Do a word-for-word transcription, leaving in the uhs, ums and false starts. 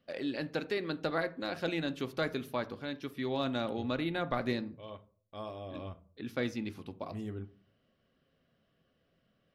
الانترتينمنت تبعتنا خلينا نشوف تايتل فايت وخلينا نشوف يوانا ومارينا بعدين اه اه اه الفايزين يفوتوا بعض مية بالمية.